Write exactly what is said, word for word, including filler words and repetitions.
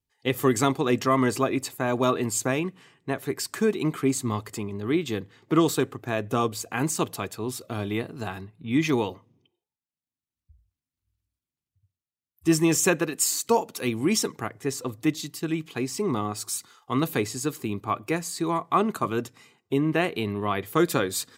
If, for example, a drama is likely to fare well in Spain, Netflix could increase marketing in the region, but also prepare dubs and subtitles earlier than usual. Disney has said that it stopped a recent practice of digitally placing masks on the faces of theme park guests who are uncovered in their in-ride photos.